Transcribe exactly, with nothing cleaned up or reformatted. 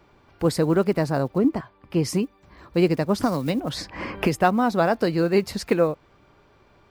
Pues seguro que te has dado cuenta, que sí. Oye, que te ha costado menos, que está más barato. Yo, de hecho, es que lo...